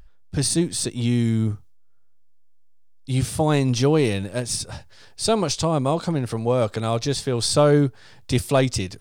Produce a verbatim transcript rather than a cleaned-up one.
pursuits that you you find joy in. It's so much time I'll come in from work and I'll just feel so deflated